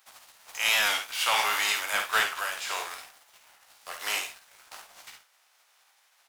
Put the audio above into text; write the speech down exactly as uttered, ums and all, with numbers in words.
And some of you even have great-grandchildren, like me.